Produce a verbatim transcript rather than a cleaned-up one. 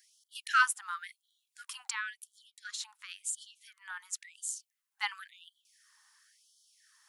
He paused a moment, looking down at the little blushing face Heath hidden on his brace, then went on.